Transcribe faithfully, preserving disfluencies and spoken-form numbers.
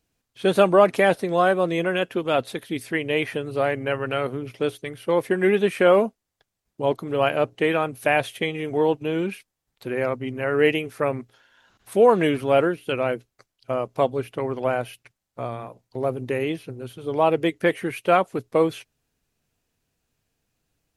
Since I'm broadcasting live on the internet to about sixty-three nations, I never know who's listening. So if you're new to the show, welcome to my update on fast-changing world news. Today I'll be narrating from four newsletters that I've uh, published over the last uh, eleven days. And this is a lot of big picture stuff with both